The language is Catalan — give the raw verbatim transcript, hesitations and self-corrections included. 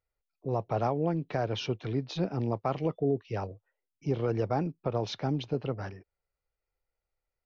La paraula encara s'utilitza en la parla col·loquial, i rellevant per als camps de treball.